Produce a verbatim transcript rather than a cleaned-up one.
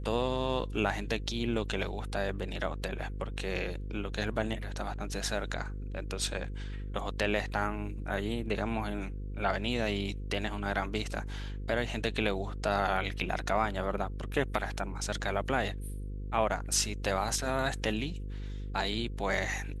todo la gente aquí lo que le gusta es venir a hoteles, porque lo que es el balneario está bastante cerca. Entonces, los hoteles están ahí, digamos, en la avenida y tienes una gran vista. Pero hay gente que le gusta alquilar cabaña, ¿verdad? ¿Por qué? Para estar más cerca de la playa. Ahora, si te vas a Estelí, ahí pues